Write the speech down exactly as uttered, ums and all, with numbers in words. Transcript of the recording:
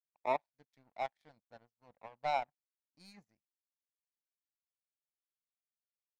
of the two actions, that is good or bad, easy.